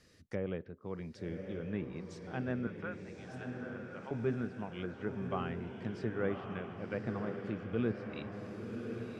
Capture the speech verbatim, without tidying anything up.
scale it according to your needs. And then the third thing is that the, the whole business model is driven by consideration of, of economic feasibility.